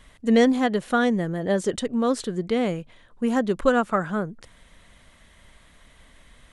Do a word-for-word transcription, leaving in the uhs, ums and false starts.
The men had to find them, and as it took most of the day, we had to put off our hunt.